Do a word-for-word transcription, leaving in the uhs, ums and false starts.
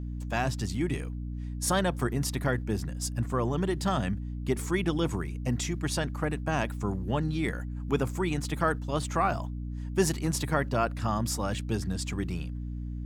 fast as you do. Sign up for Instacart Business, and for a limited time, get free delivery and two percent credit back for one year with a free Instacart Plus trial. Visit instacart dot com slash business to redeem.